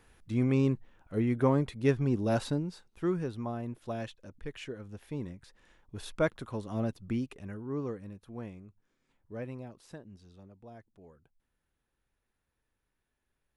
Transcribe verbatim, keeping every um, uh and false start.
Do you mean, are you going to give me lessons? Through his mind flashed a picture of the phoenix, with spectacles on its beak and a ruler in its wing, writing out sentences on a blackboard.